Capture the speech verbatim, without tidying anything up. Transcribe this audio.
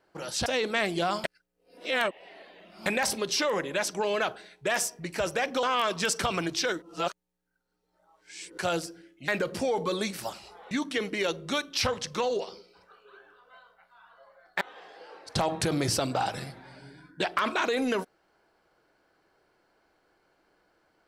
Say amen, y'all. Yeah. And that's maturity. That's growing up. That's because that goes on just coming to church. Because you're a poor believer. You can be a good church goer. Talk to me, somebody. I'm not in the